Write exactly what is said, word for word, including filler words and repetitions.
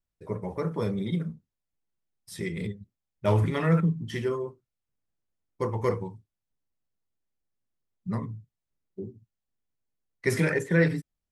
de cuerpo a cuerpo, de Milino. Sí. La última no era con cuchillo cuerpo a cuerpo, ¿no? Que es que, era- es que era difícil.